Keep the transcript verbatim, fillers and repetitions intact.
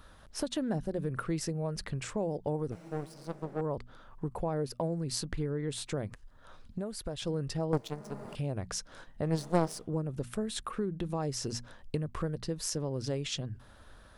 Such a method of increasing one's control over the forces of the world requires only superior strength, no special intelligence and mechanics, and is thus one of the first crude devices in a primitive civilization.